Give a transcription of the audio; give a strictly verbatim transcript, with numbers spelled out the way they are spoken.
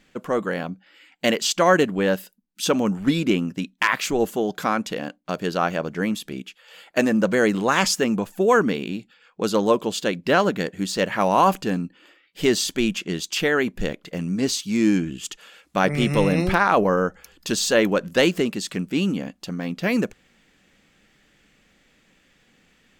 the program, and it started with someone reading the actual full content of his I Have a Dream speech. And then the very last thing before me was a local state delegate who said how often his speech is cherry-picked and misused by people mm-hmm. in power to say what they think is convenient to maintain the